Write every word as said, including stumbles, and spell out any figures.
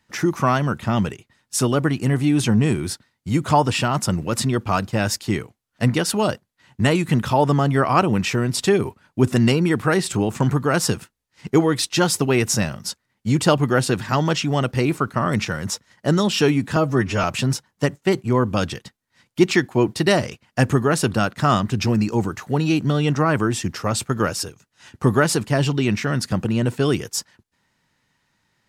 True crime or comedy, celebrity interviews or news, you call the shots on what's in your podcast queue. And guess what? Now you can call them on your auto insurance too with the Name Your Price tool from Progressive. It works just the way it sounds. You tell Progressive how much you want to pay for car insurance, and they'll show you coverage options that fit your budget. Get your quote today at Progressive dot com to join the over twenty-eight million drivers who trust Progressive. Progressive Casualty Insurance Company and Affiliates.